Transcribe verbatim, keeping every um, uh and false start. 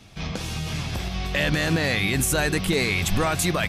M M A Inside the Cage, brought to you by